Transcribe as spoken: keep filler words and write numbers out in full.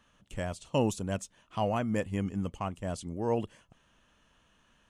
podcast host, and that's how I met him in the podcasting world.